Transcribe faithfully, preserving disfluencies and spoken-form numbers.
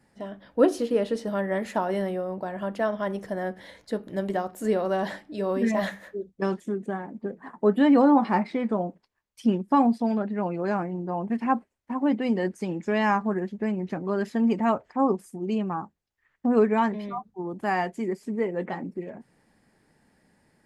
我其实也是喜欢人少一点的游泳馆，然后这样的话你可能就能比较自由的游一下，比较自在。对，我觉得游泳还是一种挺放松的这种有氧运动，就是它它会对你的颈椎啊，或者是对你整个的身体，它有它会有浮力嘛，它会有一种让你漂浮在自己的世界里的感觉。